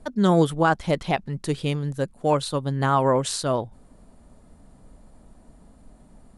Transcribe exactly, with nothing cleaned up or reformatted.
God knows what had happened to him in the course of an hour or so.